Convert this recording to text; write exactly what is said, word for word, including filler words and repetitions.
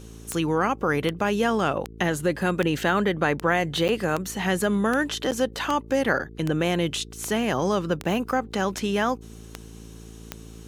were operated by Yellow, as the company founded by Brad Jacobs has emerged as a top bidder in the managed sale of the bankrupt L T L.